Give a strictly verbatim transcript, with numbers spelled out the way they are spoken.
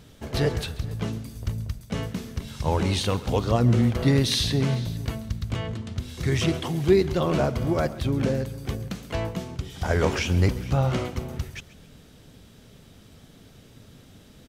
En lisant le programme U D C que j'ai trouvé dans la boîte aux lettres, alors je n'ai pas